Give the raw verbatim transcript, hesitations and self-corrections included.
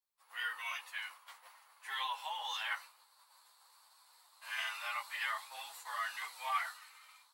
we're going to drill a hole there, and that'll be our hole for our new wire.